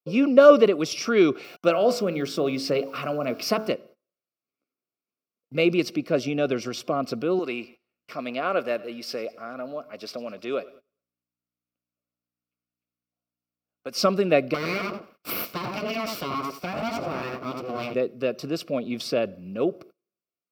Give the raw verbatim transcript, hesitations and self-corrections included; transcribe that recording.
You know that it was true, but also in your soul you say, I don't want to accept it. Maybe it's because you know there's responsibility coming out of that that you say, I don't want, I just don't want to do it. But something that God that, that to this point you've said, nope,